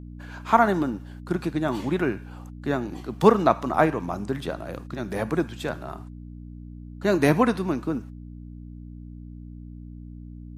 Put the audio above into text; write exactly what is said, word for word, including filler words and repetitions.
하나님은 그렇게 그냥 우리를 그냥 그 버릇 나쁜 아이로 만들지 않아요. 그냥 내버려 두지 않아. 그냥 내버려 두면 그건